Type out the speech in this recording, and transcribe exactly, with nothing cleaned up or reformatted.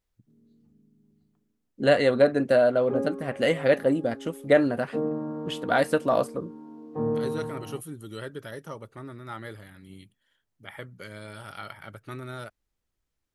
لا يا بجد، انت لو نزلت هتلاقي حاجات غريبة، هتشوف جنة تحت، مش تبقى عايز تطلع اصلا. عايز اقول لك انا بشوف الفيديوهات بتاعتها وبتمنى ان انا اعملها يعني. بحب آه، آه، بتمنى ان انا